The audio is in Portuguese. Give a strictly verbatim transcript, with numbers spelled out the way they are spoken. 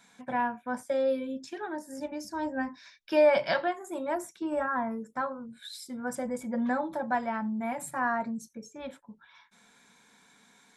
Pra você ir tirando essas inibições, né. Porque eu penso assim, mesmo que, ah, tal se você decida não trabalhar nessa área em específico